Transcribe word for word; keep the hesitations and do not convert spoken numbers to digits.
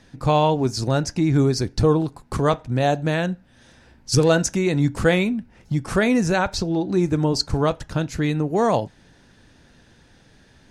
call with Zelensky, who is a total corrupt madman. Zelensky and Ukraine. Ukraine is absolutely the most corrupt country in the world.